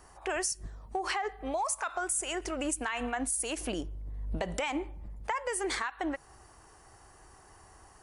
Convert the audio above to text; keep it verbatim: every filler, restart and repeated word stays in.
doctors who help most couples sail through these nine months safely. But then, that doesn't happen with